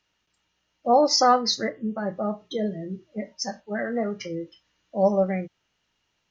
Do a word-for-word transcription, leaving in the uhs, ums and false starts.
All songs written by Bob Dylan, except where noted, all arrangements.